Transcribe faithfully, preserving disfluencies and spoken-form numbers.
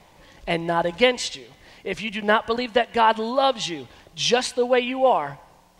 and not against you. If you do not believe that God loves you just the way you are,